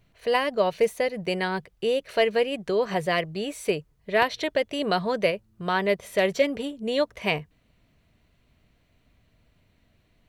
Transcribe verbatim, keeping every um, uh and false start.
Flag officer दिनांक एक फरवरी दो हजार बीस से राष्ट्रपति महोदय मानद सर्जन भी नियुक्त हैं।